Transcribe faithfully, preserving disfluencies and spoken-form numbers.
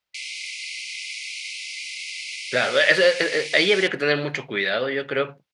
Claro, eso, eh eh, ahí habría que tener mucho cuidado, yo creo,